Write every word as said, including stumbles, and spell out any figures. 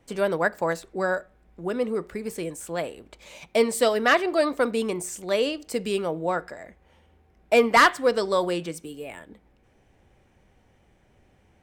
to join the workforce were women who were previously enslaved. And so imagine going from being enslaved to being a worker. And that's where the low wages began.